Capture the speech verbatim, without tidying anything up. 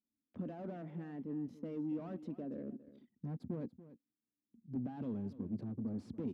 put out our hand and say we are together. That's what the battle is, what we talk about is space.